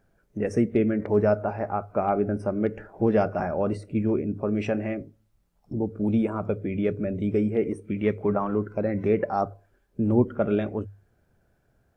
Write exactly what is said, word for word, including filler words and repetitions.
जैसे ही पेमेंट हो जाता है, आपका आवेदन सबमिट हो जाता है और इसकी जो इन्फॉर्मेशन है वो पूरी यहाँ पर पीडीएफ में दी गई है। इस पीडीएफ को डाउनलोड करें, डेट आप नोट कर लें। उस